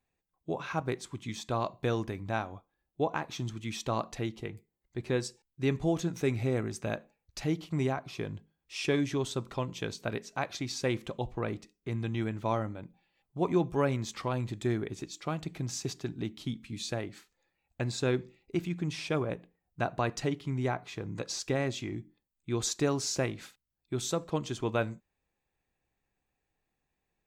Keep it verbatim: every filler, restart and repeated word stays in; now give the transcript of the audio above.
What habits would you start building now? What actions would you start taking? Because the important thing here is that taking the action shows your subconscious that it's actually safe to operate in the new environment. What your brain's trying to do is it's trying to consistently keep you safe. And so if you can show it that by taking the action that scares you, you're still safe, your subconscious will then